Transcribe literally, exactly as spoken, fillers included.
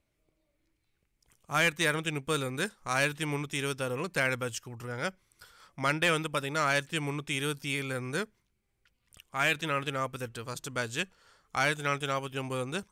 ஆயிரத்தி இரநூத்தி முப்பதுலேருந்து ஆயிரத்தி முந்நூற்றி இருபத்தாறு வரலும் தேர்ட் பேட்ச் கூப்பிட்ருக்காங்க. மண்டே வந்து பார்த்திங்கன்னா ஆயிரத்தி முந்நூற்றி இருபத்தி ஏழுலேருந்து ஆயிரத்தி நானூற்றி நாற்பத்தெட்டு ஃபஸ்ட்டு பேட்ச்சு, ஆயிரத்தி நானூற்றி நாற்பத்தி ஒம்பது வந்து